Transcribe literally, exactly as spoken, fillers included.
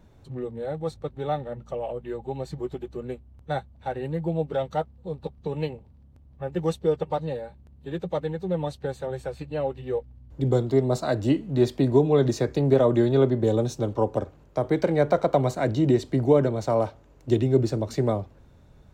Sebelumnya gue sempat bilang kan kalau audio gue masih butuh dituning. Nah, hari ini gue mau berangkat untuk tuning. Nanti gue spill tempatnya ya. Jadi tempat ini tuh memang spesialisasinya audio. Dibantuin Mas Aji, D S P gue mulai disetting biar audionya lebih balance dan proper. Tapi ternyata kata Mas Aji, D S P gue ada masalah. Jadi nggak bisa maksimal.